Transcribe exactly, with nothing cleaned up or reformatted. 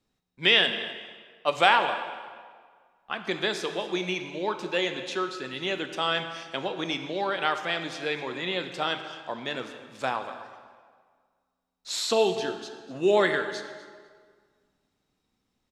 Men of valor. I'm convinced that what we need more today in the church than any other time, and what we need more in our families today more than any other time, are men of valor. Soldiers, warriors.